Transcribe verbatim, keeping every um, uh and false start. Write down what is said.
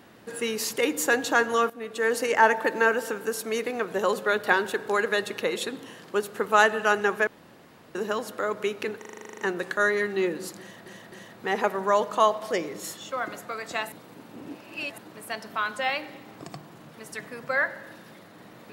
The State Sunshine Law of New Jersey, adequate notice of this meeting of the Hillsborough Township Board of Education was provided on November to the Hillsborough Beacon and the Courier News. May I have a roll call, please? Sure. Miz Bogacheski, Miz Santafonte, Mister Cooper,